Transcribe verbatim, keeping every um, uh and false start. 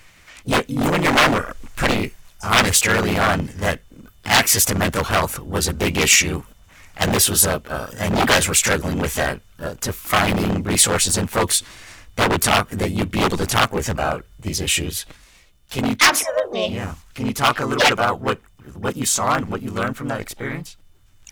you, you and your mom were pretty honest early on that access to mental health was a big issue, and this was a, uh, and you guys were struggling with that, uh, to finding resources and folks that would talk, that you'd be able to talk with about these issues. Can you absolutely? Yeah. Can you talk a little bit about what what you saw and what you learned from that experience?